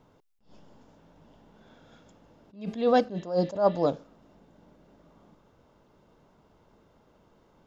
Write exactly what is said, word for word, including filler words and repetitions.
мне плевать на твои траблы